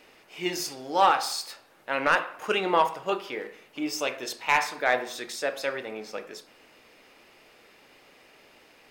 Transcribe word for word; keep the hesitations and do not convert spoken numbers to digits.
his lust, and I'm not putting him off the hook here. He's like this passive guy that just accepts everything. He's like this